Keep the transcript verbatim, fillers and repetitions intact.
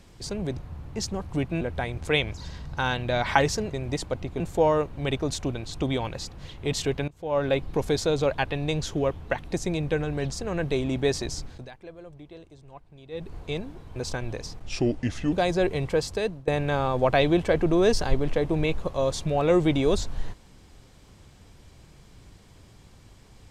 with is not written in a time frame, and uh, Harrison in this particular for medical students, to be honest. It's written for like professors or attendings who are practicing internal medicine on a daily basis. So that level of detail is not needed in understand this. So if you guys are interested, then uh, what I will try to do is I will try to make uh, smaller videos